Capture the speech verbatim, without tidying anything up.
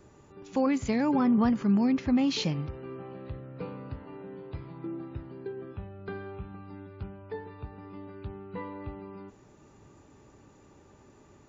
four zero one one for more information.